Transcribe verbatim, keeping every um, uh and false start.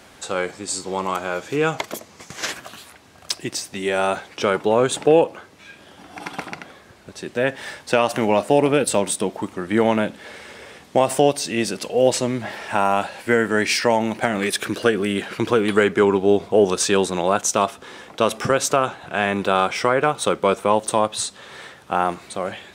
So this is the one I have here. It's the uh, Joe Blow Sport. That's it there. So ask me what I thought of it, so I'll just do a quick review on it. My thoughts is it's awesome, uh, very very strong. Apparently it's completely completely rebuildable, all the seals and all that stuff. It does Presta and uh, Schrader, so both valve types. Um, sorry,